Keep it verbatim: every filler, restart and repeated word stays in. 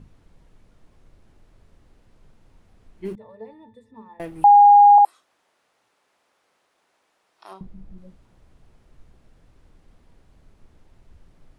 انت قليل ما بتسمع ال- اه